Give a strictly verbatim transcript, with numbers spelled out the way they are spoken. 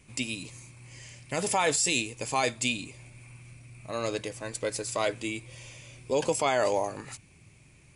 D. Not the five C, the five D. I don't know the difference, but it says five D. Local fire alarm.